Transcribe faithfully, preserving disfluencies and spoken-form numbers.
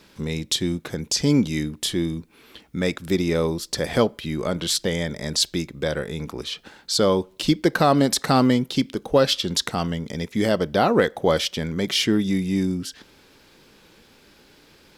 me to continue to make videos to help you understand and speak better English. So keep the comments coming, keep the questions coming. And if you have a direct question, make sure you use